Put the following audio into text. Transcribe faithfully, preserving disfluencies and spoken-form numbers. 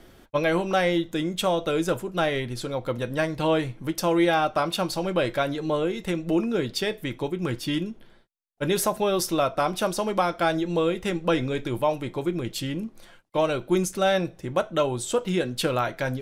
Và ngày hôm nay tính cho tới giờ phút này thì Xuân Ngọc cập nhật nhanh thôi. Victoria tám trăm sáu mươi bảy ca nhiễm mới, thêm bốn người chết vì Covid mười chín. Ở New South Wales là tám trăm sáu mươi ba ca nhiễm mới, thêm bảy người tử vong vì Covid mười chín. Còn ở Queensland thì bắt đầu xuất hiện trở lại ca nhiễm